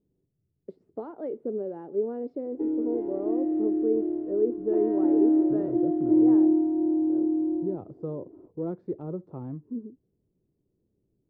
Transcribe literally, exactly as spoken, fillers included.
spotlight some of that. We want to share this with the whole world, hopefully at least doing white, but yeah, definitely. yeah. So. Yeah, so we're actually out of time.